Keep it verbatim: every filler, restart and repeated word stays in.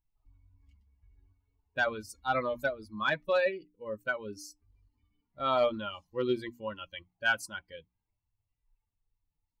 That was, I don't know if that was my play or if that was, oh no, we're losing four nothing. That's not good.